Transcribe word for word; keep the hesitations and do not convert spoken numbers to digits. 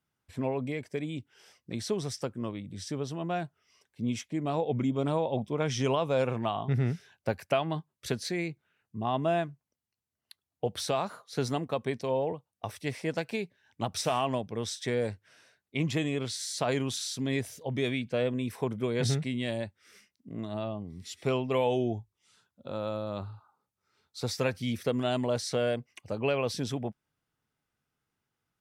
Technologie, které nejsou zas tak nový. Když si vezmeme knížky mého oblíbeného autora Žila Verna, mm-hmm. tak tam přeci máme obsah, seznam kapitol a v těch je taky napsáno prostě inženýr Cyrus Smith objeví tajemný vchod do jeskyně, mm-hmm. uh, Spildrow uh, se ztratí v temném lese. Takhle vlastně jsou